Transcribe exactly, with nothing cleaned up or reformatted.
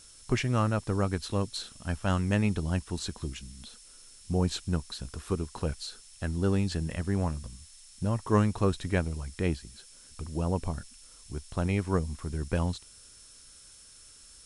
Pushing on up the rugged slopes, I found many delightful seclusions, moist nooks at the foot of cliffs, and lilies in every one of them, not growing close together like daisies, but well apart, with plenty of room for their bells